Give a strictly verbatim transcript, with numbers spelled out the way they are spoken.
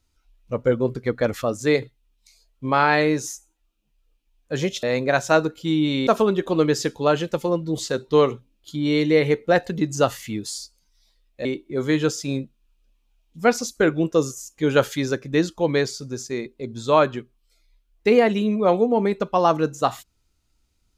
para a pergunta que eu quero fazer, mas a gente é engraçado que está falando de economia circular, a gente está falando de um setor que ele é repleto de desafios. É, eu vejo assim diversas perguntas que eu já fiz aqui desde o começo desse episódio, tem ali em algum momento a palavra desafio.